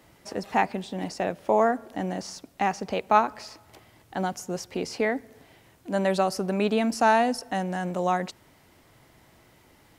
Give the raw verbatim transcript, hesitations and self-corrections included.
It's packaged in a set of four in this acetate box, and that's this piece here. And then there's also the medium size and then the large.